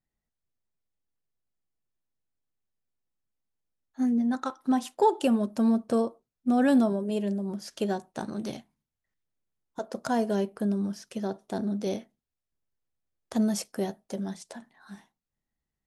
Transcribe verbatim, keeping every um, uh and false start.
なんで、なんか、まあ、飛行機もともと乗るのも見るのも好きだったので、あと海外行くのも好きだったので、楽しくやってましたね。はい。